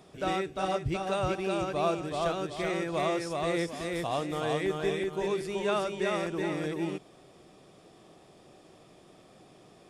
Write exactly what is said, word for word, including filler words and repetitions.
दाता भिखारी बादशाह के वास्ते खानाए दिल को जिया दे रोए